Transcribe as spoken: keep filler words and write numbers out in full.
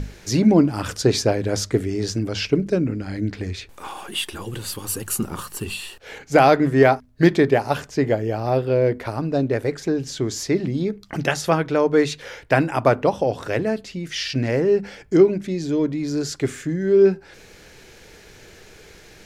siebenundachtzig sei das gewesen. Was stimmt denn nun eigentlich? Oh, ich glaube, das war sechsundachtzig. Sagen wir, Mitte der achtziger Jahre kam dann der Wechsel zu Silly. Und das war, glaube ich, dann aber doch auch relativ schnell irgendwie so dieses Gefühl,